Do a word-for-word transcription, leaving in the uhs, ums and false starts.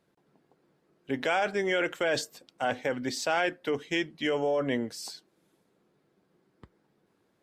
Regarding your request, I have decided to heed your warnings.